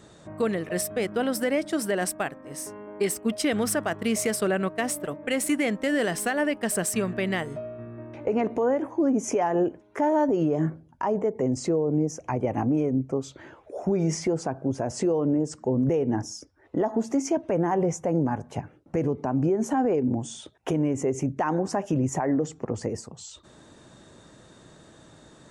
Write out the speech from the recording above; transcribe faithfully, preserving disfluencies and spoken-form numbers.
con el respeto a los derechos de las partes. Escuchemos a Patricia Solano Castro, presidente de la Sala de Casación Penal. En el Poder Judicial, cada día hay detenciones, allanamientos, juicios, acusaciones, condenas. La justicia penal está en marcha, pero también sabemos que necesitamos agilizar los procesos.